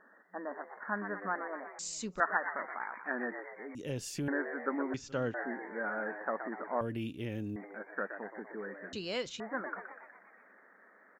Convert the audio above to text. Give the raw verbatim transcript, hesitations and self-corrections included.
and they have tons of money and it's super high profile. And it's, as soon as the movie starts, uh, Kelsey's already in a stressful situation. She is. She's in the car.